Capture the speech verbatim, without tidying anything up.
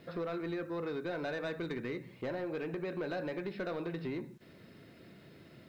ஒரு ஆள் வெளியே போறதுக்கு நிறைய வாய்ப்புகள் இருக்குது. ஏன்னா இவங்க ரெண்டு பேர் மேல நெகட்டிவ் ஷேடா வந்துடுச்சு.